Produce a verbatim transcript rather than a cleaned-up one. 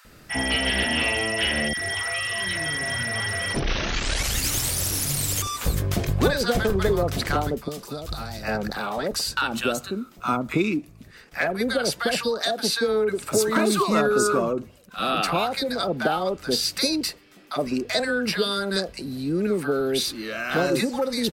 What is up, everybody? Welcome to Comic Book Club. I am Alex. I'm Justin. I'm Pete. And we've got a special episode for you here. Episode. Uh, talking about the state of the Energon universe. Yeah. Now, is it one of these